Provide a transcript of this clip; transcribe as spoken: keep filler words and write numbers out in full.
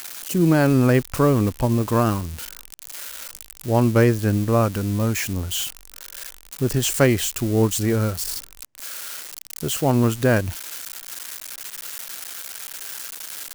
Two men lay prone upon the ground, one bathed in blood and motionless, with his face towards the earth. This one was dead.